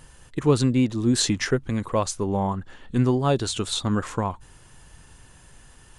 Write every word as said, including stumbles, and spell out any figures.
It was indeed Lucy tripping across the lawn in the lightest of summer frock.